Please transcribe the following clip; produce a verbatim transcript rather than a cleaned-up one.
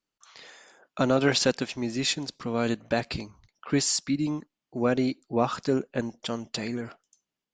Another set of musicians provided backing: Chris Spedding, Waddy Wachtel and John Taylor.